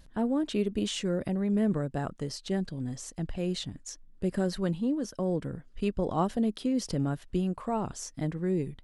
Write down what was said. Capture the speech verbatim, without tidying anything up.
I want you to be sure and remember about this gentleness and patience, because when he was older, people often accused him of being cross and rude.